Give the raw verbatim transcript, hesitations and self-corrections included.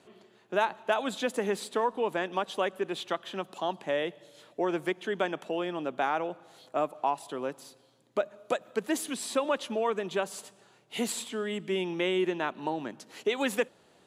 That, that was just a historical event, much like the destruction of Pompeii or the victory by Napoleon on the Battle of Austerlitz. But, but, but this was so much more than just history being made in that moment. It was the